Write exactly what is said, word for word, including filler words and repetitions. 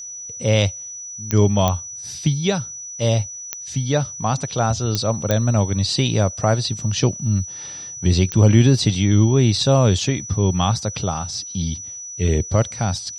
af nummer fire af fire masterclasses om, hvordan man organiserer privacy-funktionen. Hvis ikke du har lyttet til de øvrige, så søg på masterclass i øh, podcast